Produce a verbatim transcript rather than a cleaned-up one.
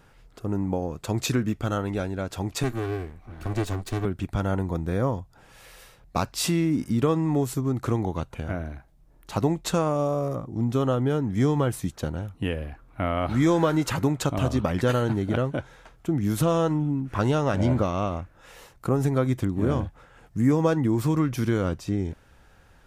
저는 뭐 정치를 비판하는 게 아니라 정책을, 경제 정책을 비판하는 건데요. 마치 이런 모습은 그런 것 같아요. 네. 자동차 운전하면 위험할 수 있잖아요. 예. 어. 위험하니 자동차 타지 어. 말자라는 얘기랑 좀 유사한 방향 아닌가 네. 그런 생각이 들고요. 네. 위험한 요소를 줄여야지